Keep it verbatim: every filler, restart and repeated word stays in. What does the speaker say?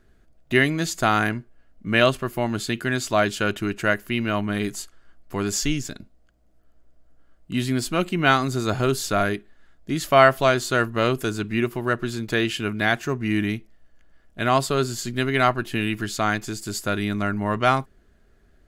During this time, males perform a synchronous slideshow to attract female mates for the season. Using the Smoky Mountains as a host site, these fireflies serve both as a beautiful representation of natural beauty and also as a significant opportunity for scientists to study and learn more about them.